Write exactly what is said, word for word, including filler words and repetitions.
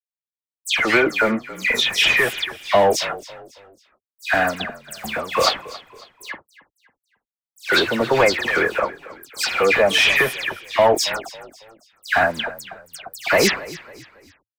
The root them is Shift, Alt, and Nova. The rhythm of a way to do it though. So again, Shift, Alt, and bass.